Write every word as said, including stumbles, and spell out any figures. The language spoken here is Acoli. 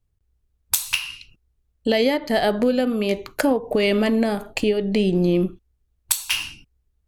Layata abula mit ka okwer manok ki odi i nyim.